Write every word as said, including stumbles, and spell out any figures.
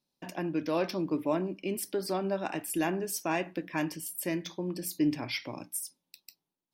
hat an Bedeutung gewonnen, insbesondere als landesweit bekanntes Zentrum des Wintersports.